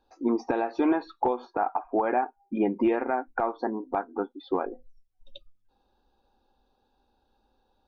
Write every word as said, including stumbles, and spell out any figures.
Instalaciones costa afuera y en tierra causan impactos visuales.